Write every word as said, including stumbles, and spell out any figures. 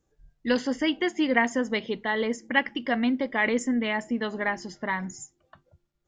Los aceites y grasas vegetales prácticamente carecen de ácidos grasos trans.